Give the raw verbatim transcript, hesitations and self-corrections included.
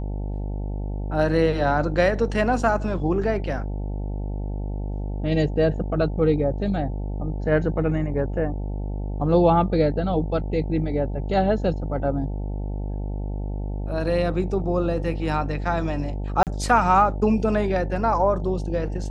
अरे यार, गए तो थे ना साथ में, भूल गए क्या? नहीं नहीं, शहर से पटा थोड़ी गए थे मैं। हम शहर से पटा नहीं, नहीं गए थे। हम लोग वहां पे गए थे ना, ऊपर टेकरी में गया था। क्या है शहर से पटा में? अरे अभी तो बोल रहे थे कि हाँ देखा है मैंने। अच्छा हाँ, तुम तो नहीं गए थे ना, और दोस्त गए थे।